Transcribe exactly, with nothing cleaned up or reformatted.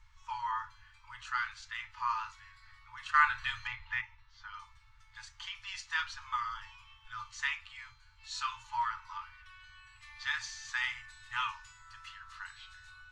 far, and we're trying to stay positive, and we're trying to do big things. So just keep these steps in mind, and it'll take you so far in life. Just say no to peer pressure.